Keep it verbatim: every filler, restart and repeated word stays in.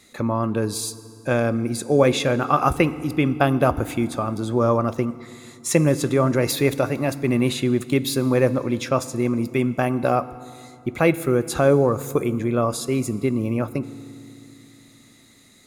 commanders. Um, he's always shown. I, I think he's been banged up a few times as well, and I think similar to DeAndre Swift, I think that's been an issue with Gibson where they've not really trusted him, and he's been banged up. He played through a toe or a foot injury last season, didn't he? And he, I think